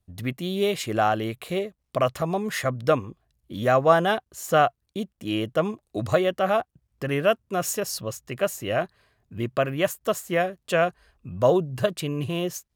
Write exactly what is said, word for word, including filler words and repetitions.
द्वितीये शिलालेखे प्रथमं शब्दं यवन स इत्येतं उभयतः त्रिरत्नस्य स्वस्तिकस्य विपर्य्यस्तस्य च बौद्धचिह्ने